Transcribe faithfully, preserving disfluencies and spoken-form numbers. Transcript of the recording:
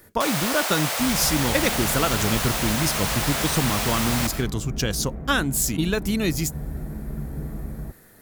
poi dura tantissimo. Ed è questa la ragione per cui i biscotti tutto sommato hanno un discreto successo. Anzi, in latino esiste